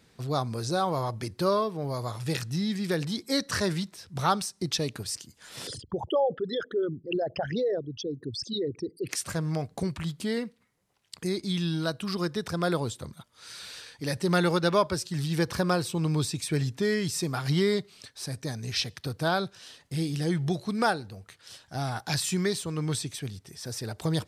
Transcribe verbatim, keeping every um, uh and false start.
On va voir Mozart, on va voir Beethoven, on va voir Verdi, Vivaldi et très vite Brahms et Tchaïkovski. Pourtant, on peut dire que la carrière de Tchaïkovski a été extrêmement compliquée et il a toujours été très malheureux, cet homme-là. Il a été malheureux d'abord parce qu'il vivait très mal son homosexualité, il s'est marié, ça a été un échec total et il a eu beaucoup de mal donc à assumer son homosexualité. Ça, c'est la première